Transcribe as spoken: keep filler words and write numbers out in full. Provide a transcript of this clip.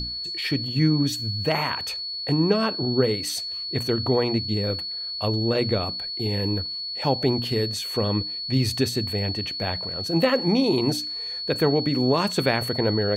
should use that and not race if they're going to give a leg up in helping kids from these disadvantaged backgrounds. And that means that there will be lots of African American